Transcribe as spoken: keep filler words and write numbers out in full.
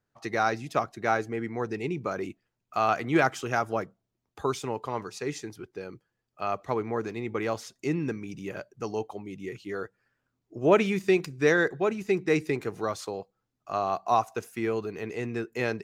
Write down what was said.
to guys, you talk to guys maybe more than anybody, uh, and you actually have like personal conversations with them, uh, probably more than anybody else in the media, the local media here. What do you think they're, what do you think they think of Russell uh, off the field and, and in the, and